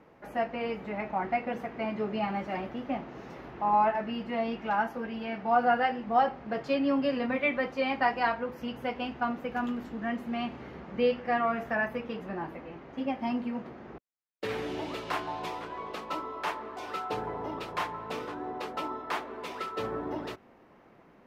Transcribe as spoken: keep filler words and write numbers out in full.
WhatsApp पे जो है कांटेक्ट कर सकते हैं जो भी आना चाहें, ठीक है। और अभी जो है ये क्लास हो रही है, बहुत ज़्यादा बहुत बच्चे नहीं होंगे, लिमिटेड बच्चे हैं, ताकि आप लोग सीख सकें, कम से कम स्टूडेंट्स में देखकर और इस तरह से केक्स बना सकें, ठीक है। Thank you.